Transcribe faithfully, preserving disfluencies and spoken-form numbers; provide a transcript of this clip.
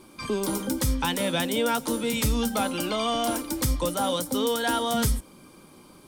I never knew I could be used by the Lord, cause I was told I was